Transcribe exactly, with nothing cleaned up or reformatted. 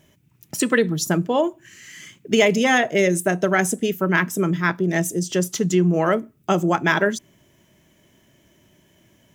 super duper simple. The idea is that the recipe for maximum happiness is just to do more of, of what matters.